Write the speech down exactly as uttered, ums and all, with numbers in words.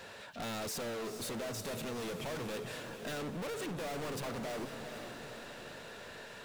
Uh, so, so that's definitely a part of it. Um, one other thing, though, I want to talk about